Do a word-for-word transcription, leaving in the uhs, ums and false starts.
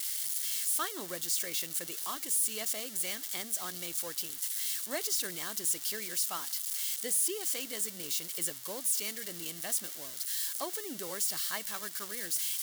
Final registration for the August C F A exam ends on May fourteenth. Register now to secure your spot. The C F A designation is a gold standard in the investment world, opening doors to high-powered careers